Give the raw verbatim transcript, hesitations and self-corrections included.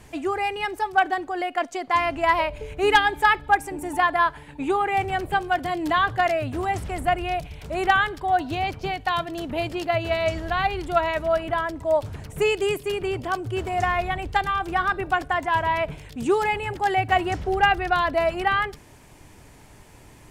Uranium संवर्धन को लेकर चेताया गया है। ईरान साठ परसेंट से ज्यादा यूरेनियम संवर्धन ना करे, यूएस के जरिए ईरान को यह चेतावनी भेजी गई है। इजराइल जो है वो ईरान को सीधी सीधी धमकी दे रहा है, यानी तनाव यहां भी बढ़ता जा रहा है। यूरेनियम को लेकर यह पूरा विवाद है। ईरान